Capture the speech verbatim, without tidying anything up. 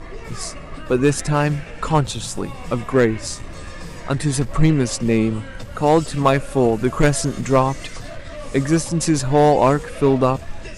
but this time consciously of grace. Unto supremest name, called to my full, the crescent dropped, existence's whole arc filled up,